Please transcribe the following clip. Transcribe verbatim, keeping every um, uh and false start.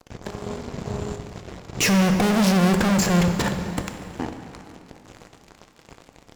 Чумаков живой концерт.